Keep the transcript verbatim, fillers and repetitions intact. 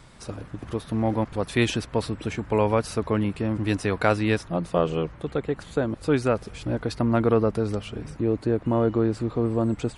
Po prostu mogą w łatwiejszy sposób coś upolować z sokolnikiem, więcej okazji jest, a dwa, że to tak jak z psem, coś za coś, no jakaś tam nagroda też zawsze jest. I od jak małego jest wychowywany przez